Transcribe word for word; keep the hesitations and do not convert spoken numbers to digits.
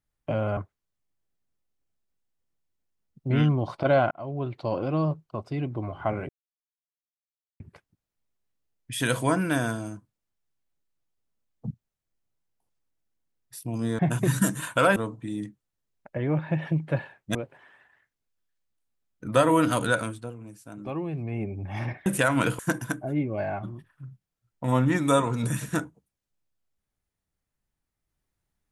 آه مين مم. مخترع أول طائرة تطير بمحرك؟ مش الإخوان آه، اسمهم إيه؟ راي ربي. أيوه أنت. داروين أو لا، مش داروين، استنى. داروين مين؟ يا عم الإخوان. أيوه يا عم. أمال مين داروين ده؟